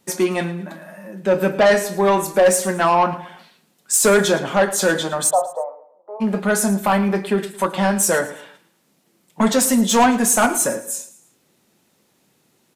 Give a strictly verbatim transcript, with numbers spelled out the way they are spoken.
being in uh, the, the best, world's best renowned surgeon, heart surgeon or something, being the person finding the cure for cancer, or just enjoying the sunsets.